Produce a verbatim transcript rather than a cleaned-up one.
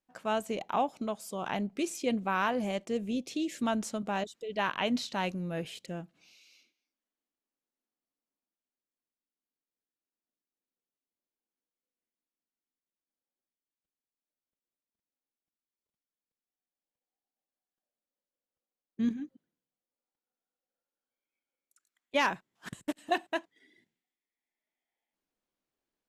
quasi auch noch so ein bisschen Wahl hätte, wie tief man zum Beispiel da einsteigen möchte. Mhm. Ja,